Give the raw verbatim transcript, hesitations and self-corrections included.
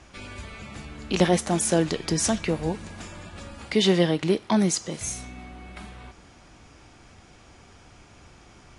Il reste un solde de cinq euros que je vais régler en espèces.